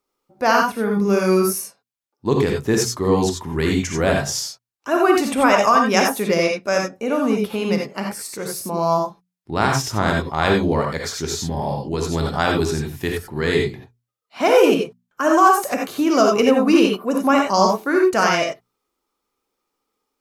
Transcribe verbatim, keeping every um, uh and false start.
Bathroom blues. Look at this girl's gray dress. I went to try it on yesterday, but it only came in extra small. Last time I wore extra small was when I was in fifth grade. Hey, I lost a kilo in a week with my all-fruit diet.